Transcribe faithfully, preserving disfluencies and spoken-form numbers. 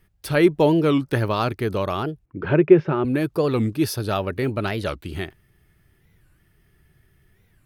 تھئی پونگل تہوار کے دوران گھر کے سامنے کولم کی سجاوٹیں بنائی جاتی ہیں۔